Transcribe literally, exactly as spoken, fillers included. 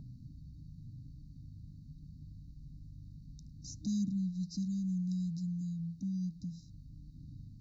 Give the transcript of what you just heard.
старые ветераны найденные болотов